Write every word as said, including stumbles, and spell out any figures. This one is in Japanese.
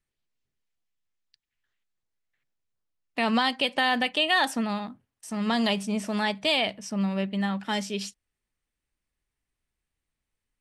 だからマーケターだけが、その、その万が一に備えて、そのウェビナーを監視し